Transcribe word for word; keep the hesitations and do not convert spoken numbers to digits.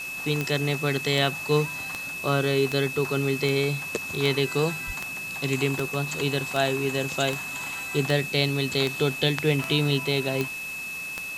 Pin करने पड़ते हैं आपको और इधर टोकन मिलते हैं। ये देखो रिडीम टोकन, इधर फाइव, इधर फाइव, इधर टेन मिलते हैं, टोटल ट्वेंटी मिलते हैं गाइस।